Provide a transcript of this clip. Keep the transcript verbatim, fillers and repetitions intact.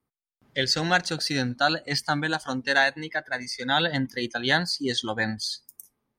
El seu marge occidental és també la frontera ètnica tradicional entre italians i eslovens.